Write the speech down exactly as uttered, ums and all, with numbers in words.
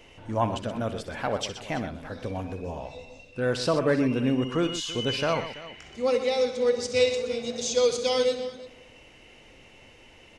You almost don't notice the howitzer cannon parked along the wall. They're celebrating the new recruits with a show. If you want to gather toward the stage, we're going to get the show started.